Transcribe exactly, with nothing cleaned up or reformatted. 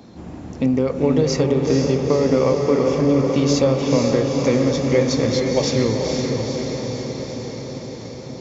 In the older sedentary people, the output of new T cells from the thymus glands was low.